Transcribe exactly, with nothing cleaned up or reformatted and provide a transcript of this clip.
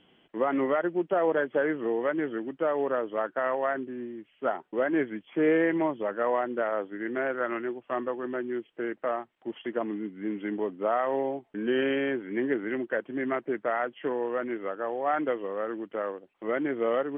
Vanhu vari kutaura chaizvo, vane zvekutaura zvakawandisa. Vane zvichemo zvakawanda zviri maererano nekufamba kwemanyusipepa kusvika munzvimbo dzavo nezvinenge zviri mukati memapepa acho. Vane zvakawanda zvavari kutaura. Vane zvavari